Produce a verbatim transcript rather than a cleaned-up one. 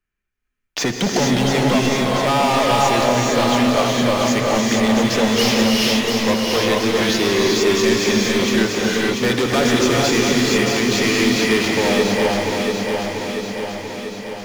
C'est tout combiné, pas la saison c'est combiné, donc c'est un projet de vue, c'est un jeu, mais de base c'est